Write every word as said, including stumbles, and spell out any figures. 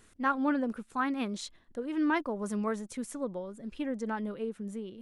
Not one of them could fly an inch, though even Michael was in words of two syllables, and Peter did not know A from Z.